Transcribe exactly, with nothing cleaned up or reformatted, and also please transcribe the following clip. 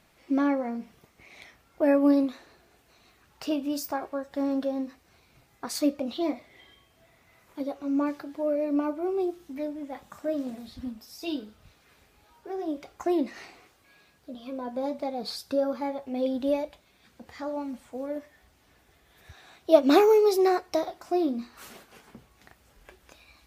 my room, where when T V start working again, I sleep in here. I got my marker board. My room ain't really that clean, as you can see. Really ain't that clean. Then you have my bed that I still haven't made yet. A pillow on the floor. Yeah, my room is not that clean.